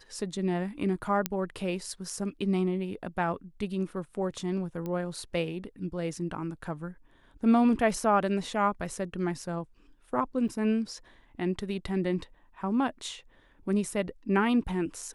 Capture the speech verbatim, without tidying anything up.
said Janetta, in a cardboard case with some inanity about digging for fortune with a royal spade emblazoned on the cover. The moment I saw it in the shop, I said to myself, Froplinson's, and to the attendant, how much? When he said ninepence,